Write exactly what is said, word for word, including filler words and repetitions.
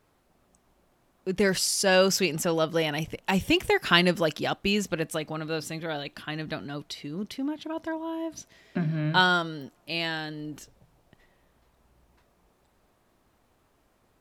they're so sweet and so lovely. And I think I think they're kind of like yuppies, but it's like one of those things where I like kind of don't know too too much about their lives. Mm-hmm. Um, and